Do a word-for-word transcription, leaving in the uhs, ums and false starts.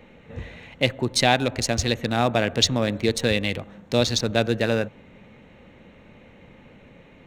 escuchar los que se han seleccionado para el próximo veintiocho de enero. Todos esos datos ya los